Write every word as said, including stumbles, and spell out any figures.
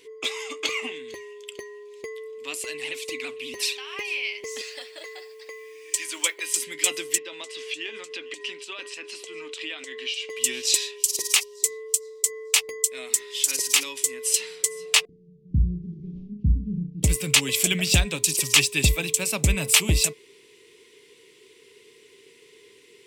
Was ein heftiger Beat. Nice. Diese Wackness ist mir gerade wieder mal zu viel und der Beat klingt so, als hättest du nur Triangel gespielt. Ja, scheiße gelaufen jetzt. Bist denn du? Ich fühle mich eindeutig zu wichtig, weil ich besser bin als du. Ich hab